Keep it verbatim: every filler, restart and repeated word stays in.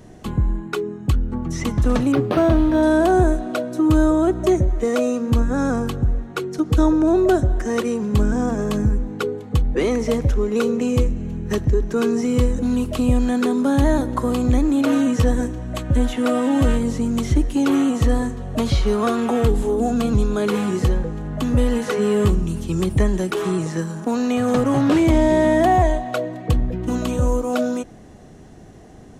Situlipanga tuwe wote daima, tukamwomba Karima penzi atulindie, atutunzie. Nikiona namba yako inaniliza, najua uwezi nisikiliza. Meshi wangu nguvu umenimaliza, mbele sioni kimetandakiza. Unihurumie